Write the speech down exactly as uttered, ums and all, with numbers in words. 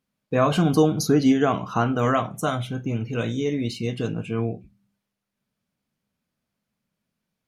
北奥圣宗随即让韩德让暂时顶替了耶律斜轸的职务。